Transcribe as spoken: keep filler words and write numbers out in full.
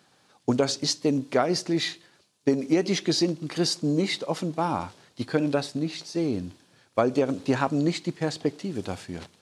Und das ist den geistlich, den irdisch gesinnten Christen nicht offenbar. Die können das nicht sehen, weil deren, die haben nicht die Perspektive dafür.